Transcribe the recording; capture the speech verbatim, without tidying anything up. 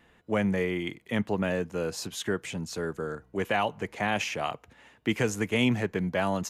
when they implemented the subscription server without the cash shop, because the game had been balanced